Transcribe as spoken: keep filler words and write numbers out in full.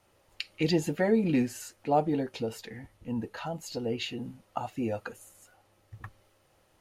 It is a very loose globular cluster in the constellation Ophiuchus.